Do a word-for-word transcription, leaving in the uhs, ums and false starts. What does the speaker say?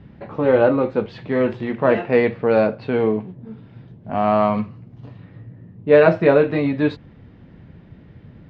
Clear, that looks obscured, so you probably yeah. paid for that too. Mm-hmm. um, yeah, that's the other thing you do.